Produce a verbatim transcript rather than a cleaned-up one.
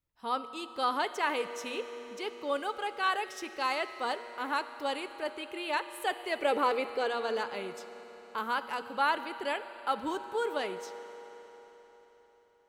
हम ई कहय चाहैत छी जे कोनो प्रकारक शिकायत पर अहाँक त्वरित प्रतिक्रिया सत्य प्रभावित करय वला अछि। अहाँक अखबार वितरण अभूतपूर्व अछि।